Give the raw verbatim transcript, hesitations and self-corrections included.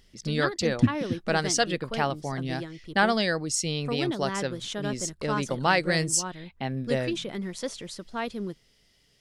New York too. But on the subject of California, of not only are we seeing For the influx of these illegal migrants and, and the... Lucretia and her sister supplied him with